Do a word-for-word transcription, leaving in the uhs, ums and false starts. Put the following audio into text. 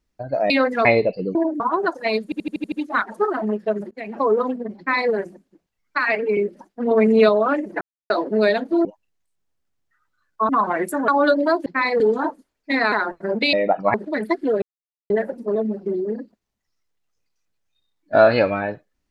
Đó, các bạn hay tập thể dục. Đó là này vi phạm rất là mình cần phải tránh ngồi luôn hai lần. Tại thì ngồi nhiều á, kiểu người nó cứ có hỏi xong đau lưng đó hai đứa hay là đi bạn có cũng phải sách người là ngồi luôn một tí. Ờ, hiểu mà.